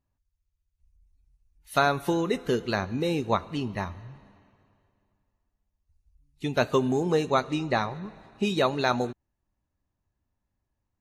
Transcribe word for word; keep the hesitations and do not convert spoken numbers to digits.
Phàm phu đích thực là mê hoặc điên đảo. Chúng ta không muốn mê hoặc điên đảo, hy vọng là một